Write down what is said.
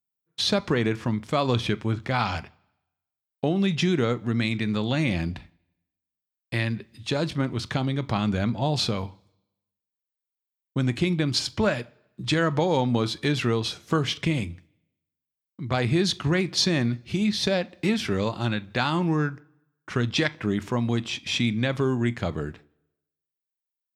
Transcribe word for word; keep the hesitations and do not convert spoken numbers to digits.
separated from fellowship with God. Only Judah remained in the land, and judgment was coming upon them also. When the kingdom split, Jeroboam was Israel's first king. By his great sin, he set Israel on a downward trajectory from which she never recovered.